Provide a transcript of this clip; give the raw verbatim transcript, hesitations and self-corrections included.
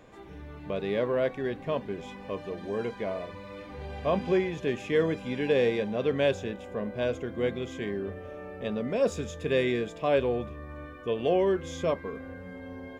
by the ever-accurate compass of the Word of God. I'm pleased to share with you today another message from Pastor Greg Lucier, and the message today is titled, The Lord's Supper.